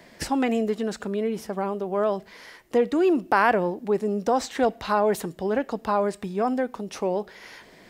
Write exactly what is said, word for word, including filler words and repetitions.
So many indigenous communities around the world, they're doing battle with industrial powers and political powers beyond their control